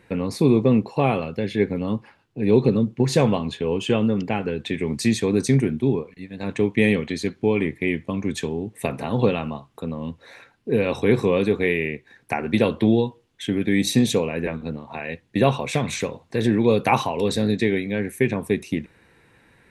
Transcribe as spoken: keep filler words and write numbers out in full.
可能速度更快了，但是可能呃有可能不像网球需要那么大的这种击球的精准度，因为它周边有这些玻璃可以帮助球反弹回来嘛，可能呃回合就可以打得比较多，是不是对于新手来讲可能还比较好上手？但是如果打好了，我相信这个应该是非常费体力。